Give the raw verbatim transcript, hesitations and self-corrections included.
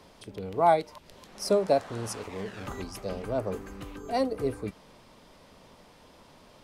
to the right, so that means it will increase the level. And if we